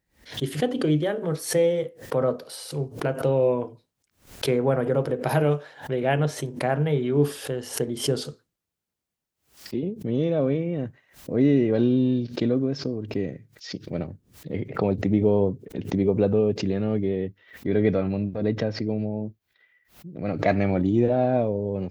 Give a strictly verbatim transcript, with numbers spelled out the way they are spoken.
Y fíjate que hoy día almorcé porotos, un plato que, bueno, yo lo preparo vegano sin carne y uff, es delicioso. Sí, mira, mira. Oye, igual qué loco eso, porque sí, bueno, es como el típico, el típico plato chileno que yo creo que todo el mundo le echa así como, bueno, carne molida o no